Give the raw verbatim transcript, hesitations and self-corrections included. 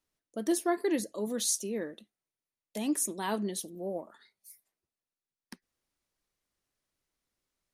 But this record is oversteered. Thanks Loudness War.